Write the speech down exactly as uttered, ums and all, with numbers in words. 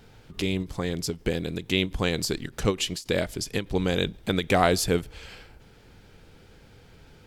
game plans have been and the game plans that your coaching staff has implemented and the guys have